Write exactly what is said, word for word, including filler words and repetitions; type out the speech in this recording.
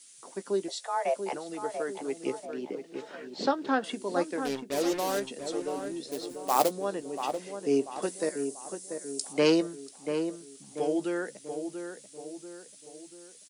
quickly discard it and only refer to it if needed. Sometimes people like their name very large, and so they'll use this bottom one in which they put their put their name name bolder bolder bolder bolder